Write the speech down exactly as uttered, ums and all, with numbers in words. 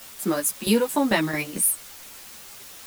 most beautiful memories.